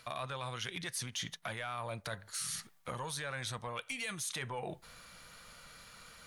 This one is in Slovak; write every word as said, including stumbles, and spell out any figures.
A Adela hovorí, že ide cvičiť a ja len tak rozjarený som povedal, idem s tebou.